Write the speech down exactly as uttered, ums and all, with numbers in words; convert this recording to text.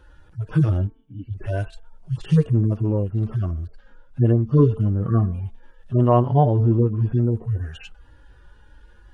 A time, he passed, was taken by the Northern Commons, and imposed on their army, and on all who lived within their quarters.